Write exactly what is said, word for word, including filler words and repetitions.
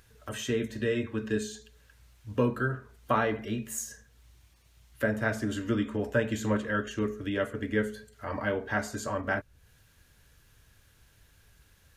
I've shaved today with this Boker five eighths. Fantastic. It was really cool. Thank you so much, Eric Stewart, for the uh, for the gift. Um, I will pass this on back.